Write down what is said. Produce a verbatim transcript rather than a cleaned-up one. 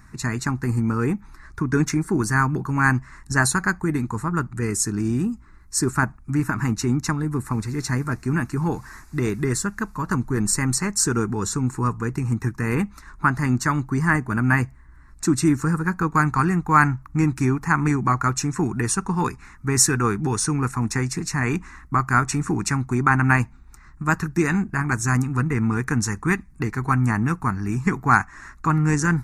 cháy trong tình hình mới. Thủ tướng Chính phủ giao Bộ Công an rà soát các quy định của pháp luật về xử lý, xử phạt vi phạm hành chính trong lĩnh vực phòng cháy chữa cháy và cứu nạn cứu hộ để đề xuất cấp có thẩm quyền xem xét sửa đổi bổ sung phù hợp với tình hình thực tế, hoàn thành trong quý hai của năm nay. Chủ trì phối hợp với các cơ quan có liên quan, nghiên cứu tham mưu báo cáo Chính phủ đề xuất Quốc hội về sửa đổi bổ sung luật phòng cháy chữa cháy, báo cáo Chính phủ trong quý ba năm nay. Và thực tiễn đang đặt ra những vấn đề mới cần giải quyết để cơ quan nhà nước quản lý hiệu quả, còn người dân